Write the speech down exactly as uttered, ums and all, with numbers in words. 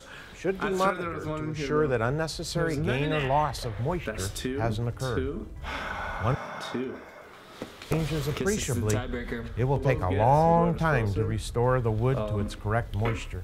Should be monitored to ensure that unnecessary gain or loss of moisture two, hasn't occurred. Two. One two. changes appreciably, it will take a long time to restore the wood to its correct moisture.